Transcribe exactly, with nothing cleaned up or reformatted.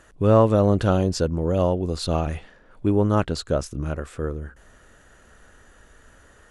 "Well, Valentine," said Morrel with a sigh, "we will not discuss the matter further."